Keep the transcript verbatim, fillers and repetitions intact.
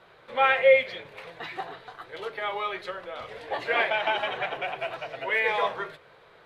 My agent. And look how well he turned out. That's right. Well,